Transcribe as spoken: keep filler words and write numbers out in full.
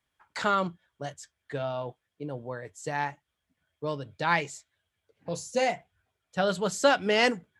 Come, let's go. You know where it's at. Roll the dice. Jose, tell us what's up, man.